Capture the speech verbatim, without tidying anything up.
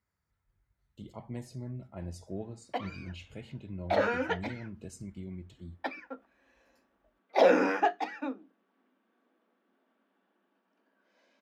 Die Abmessungen eines Rohres und die entsprechenden Normen definieren dessen Geometrie.